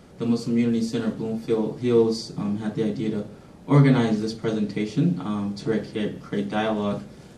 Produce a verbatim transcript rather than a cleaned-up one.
The Muslim Unity Center Bloomfield Hills um, had the idea to organize this presentation um, to create dialogue